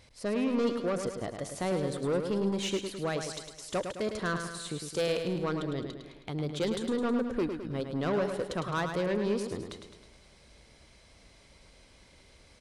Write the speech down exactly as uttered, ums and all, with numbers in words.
So unique was it that the sailors working in the ship's waist stopped their tasks to stare in wonderment, and the gentlemen on the poop made no effort to hide their amusement.